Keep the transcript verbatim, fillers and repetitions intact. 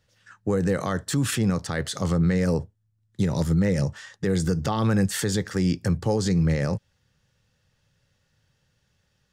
where there are two phenotypes of a male, you know, of a male. There's the dominant, physically imposing male,